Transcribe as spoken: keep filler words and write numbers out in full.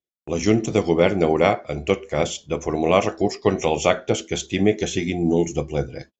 La Junta de Govern haurà, en tot cas, de formular recurs contra els actes que estime que siguin nuls de ple dret.